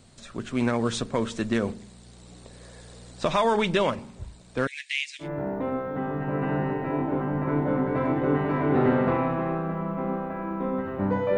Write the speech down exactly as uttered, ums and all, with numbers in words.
which we know we're supposed to do. So how are we doing? There are days of